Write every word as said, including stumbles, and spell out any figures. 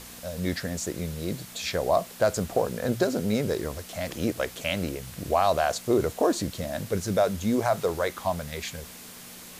uh, nutrients that you need to show up. That's important. And it doesn't mean that you like, can't eat like candy and wild ass food. Of course you can, but it's about, do you have the right combination of